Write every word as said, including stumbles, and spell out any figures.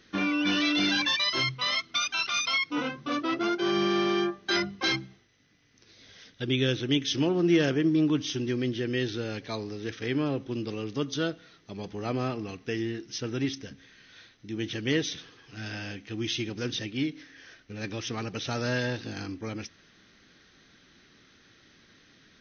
Amigues, amics, molt bon dia. Benvinguts un diumenge més a Caldes F M, al punt de les dotze, amb el programa L'Arpell Sardanista. Diumenge més, eh, que avui sí que podem ser aquí. La veritat que la setmana passada, amb problemes